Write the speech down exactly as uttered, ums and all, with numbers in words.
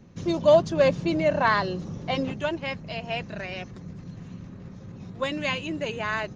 If you go to a funeral and you don't have a head wrap, when we are in the yard,